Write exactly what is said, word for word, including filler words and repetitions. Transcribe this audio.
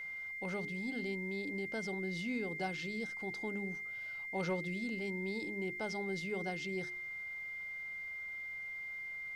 Aujourd'hui, l'ennemi n'est pas en mesure d'agir contre nous. Aujourd'hui, l'ennemi n'est pas en mesure d'agir